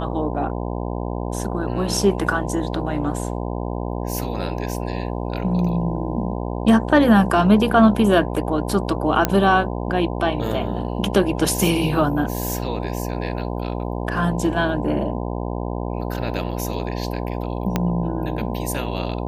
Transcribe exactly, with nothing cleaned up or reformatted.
の方がすごい美味しいって感じると思います。そうなんですね。なるほど。やっぱりなんかアメリカのピザってこうちょっとこう油がいっぱいみたいな、ギトギトしているようなそうですよね、なんか感じなので、まあ、カナダもそうでしたけど、なんかピザは